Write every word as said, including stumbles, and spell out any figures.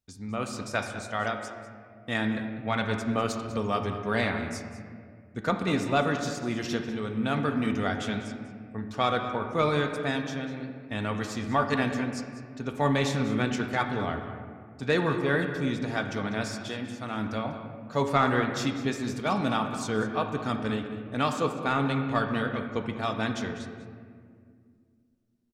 most successful startups and one of its most beloved brands. The company has leveraged its leadership into a number of new directions, from product portfolio expansion and overseas market entrance to the formation of a venture capital arm. Today, we're very pleased to have join us James Taranto, co-founder and chief business development officer of the company, and also founding partner of Copital Ventures.